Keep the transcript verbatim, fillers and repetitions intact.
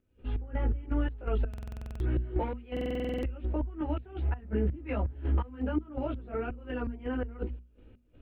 fuera de nuestros hoy eh, los pocos nubosos al principio, aumentando nubosos a lo largo de la mañana de norte.